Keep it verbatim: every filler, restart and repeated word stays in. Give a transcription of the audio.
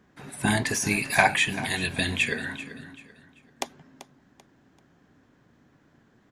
Fantasy, action and adventure.